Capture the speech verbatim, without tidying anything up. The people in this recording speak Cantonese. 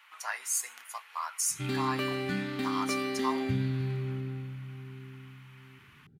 仔聖佛蘭士街公園打韆鞦。